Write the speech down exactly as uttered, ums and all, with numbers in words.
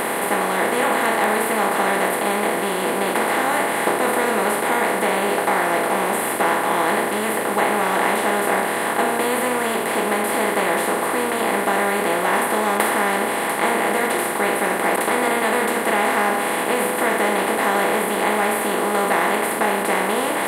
similar. They don't have every single color that's in the makeup palette, but for the most part, they are like almost spot on. These Wet n Wild eyeshadows are amazingly pigmented. They are so creamy and buttery. They last a long time, and they're just great for the price. And then another dupe that I have is for the naked palette is the N Y C Lobatics by Demi.